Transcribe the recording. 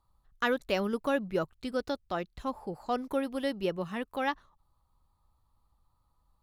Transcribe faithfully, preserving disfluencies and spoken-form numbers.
আৰু তেওঁলোকৰ ব্যক্তিগত তথ্য শোষণ কৰিবলৈ ব্যৱহাৰ কৰা